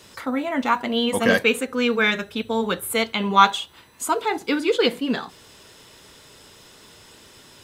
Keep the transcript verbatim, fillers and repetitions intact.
Korean or Japanese, okay. and it's basically where the people would sit and watch. Sometimes it was usually a female.